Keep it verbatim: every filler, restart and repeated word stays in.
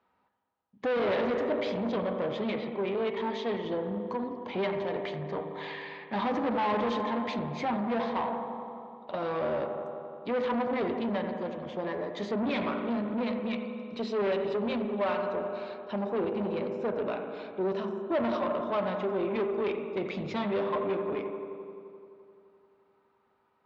对，而且这个品种呢本身也是贵，因为它是人工培养出来的品种。然后这个猫就是它的品相越好，呃，因为它们会有一定的那个怎么说来着，就是面嘛，面面面，就是比如说面部啊那种，它们会有一定的颜色，对吧？如果它混得好的话呢，就会越贵，对，品相越好越贵。